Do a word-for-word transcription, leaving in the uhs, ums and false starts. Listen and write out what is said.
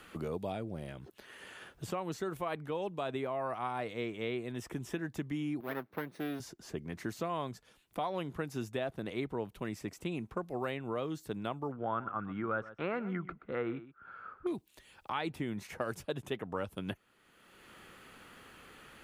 Go by Wham. The song was certified gold by the R I A A and is considered to be one of Prince's signature songs. Following Prince's death in April of twenty sixteen, Purple Rain rose to number one on the U S and U K whew, iTunes charts. I had to take a breath in there.